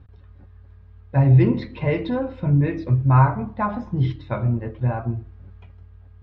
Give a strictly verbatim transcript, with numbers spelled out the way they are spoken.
Bei Wind, Kälte von Milz und Magen darf es nicht verwendet werden.